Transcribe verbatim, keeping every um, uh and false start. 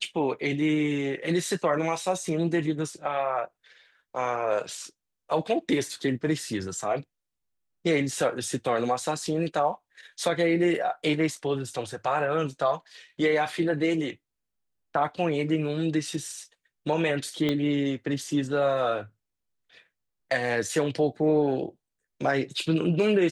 Tipo, ele ele se torna um assassino devido às a às ao contexto que ele precisa, sabe. E aí ele se se torna um assassino e tal, só que aí ele a ele e a esposa estão separando e tal, e aí a filha dele tá com ele num desses momentos que ele precisa, eh, ser um pouco mais tipo, num num